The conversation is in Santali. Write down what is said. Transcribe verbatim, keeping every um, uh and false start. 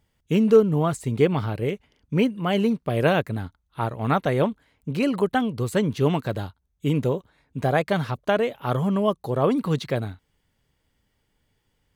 ᱤᱧ ᱫᱚ ᱱᱚᱶᱟ ᱥᱤᱸᱜᱮ ᱢᱟᱦᱟ ᱨᱮ ᱢᱤᱫ ᱢᱟᱭᱤᱞᱤᱧ ᱯᱟᱭᱨᱟ ᱟᱠᱟᱱᱟ ᱟᱨ ᱚᱱᱟ ᱛᱟᱭᱚᱢ ᱜᱮᱞ ᱜᱚᱴᱟᱝ ᱰᱳᱥᱟᱧ ᱡᱚᱢ ᱟᱠᱟᱫᱟ ᱾ ᱤᱧ ᱫᱚ ᱫᱟᱨᱟᱭᱠᱟᱱ ᱦᱟᱯᱛᱟ ᱨᱮ ᱟᱨᱦᱚᱸ ᱱᱚᱶᱟ ᱠᱚᱨᱟᱣᱤᱧ ᱠᱷᱚᱡ ᱠᱟᱱᱟ ᱾